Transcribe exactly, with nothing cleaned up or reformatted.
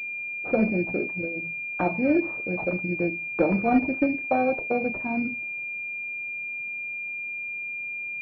something totally obvious or something they don't want to think about all the time.